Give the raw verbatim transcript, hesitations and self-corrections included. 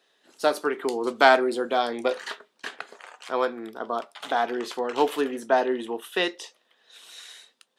So that's pretty cool. The batteries are dying, but I went and I bought batteries for it. Hopefully these batteries will fit.